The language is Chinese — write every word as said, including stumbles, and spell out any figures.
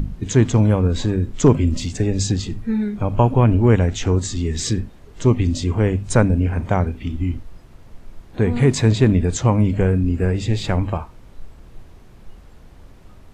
最重要的是作品集这件事情，嗯，然后包括你未来求职也是，作品集会占了你很大的比率，对，可以呈现你的创意跟你的一些想法。